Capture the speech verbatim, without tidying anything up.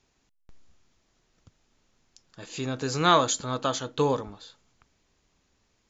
афина ты знала что наташа тормоз